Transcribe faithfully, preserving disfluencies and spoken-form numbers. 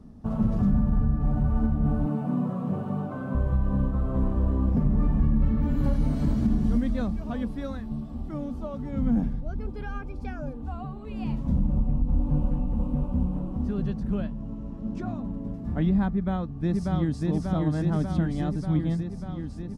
Yo, Mikhail, how you feeling? Feeling so good, man. Welcome to the Arctic Challenge. Oh, yeah. Too legit to quit. Go! Are you happy about this about year's Slope Element, how it's turning out this weekend?